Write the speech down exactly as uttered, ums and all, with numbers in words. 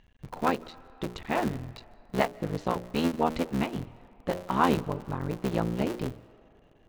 quite determined, let the result be what it may, that I won't marry the young lady.